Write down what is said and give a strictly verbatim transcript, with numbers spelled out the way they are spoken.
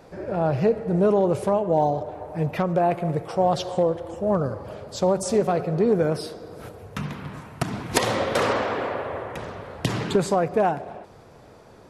Uh, hit the middle of the front wall and come back into the cross-court corner. So let's see if I can do this. Just like that.